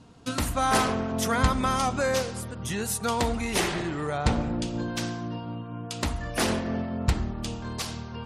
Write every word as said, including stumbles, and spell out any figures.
I try my best, but just don't get it right.